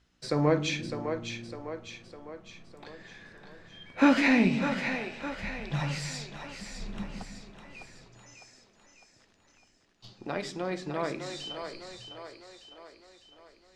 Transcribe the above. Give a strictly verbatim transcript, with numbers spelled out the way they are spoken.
So much, so much, so much, so much, so much. Okay, okay, okay. Nice, nice, nice, nice. Nice, nice, nice, nice, nice, nice.